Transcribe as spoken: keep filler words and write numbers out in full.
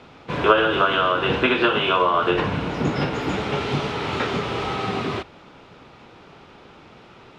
이와요 이와요. 네, 스테이크점 이가와. 네.